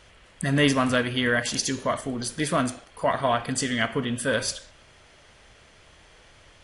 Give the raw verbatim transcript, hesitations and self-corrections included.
And these ones over here are actually still quite full. This one's quite high considering I put in first.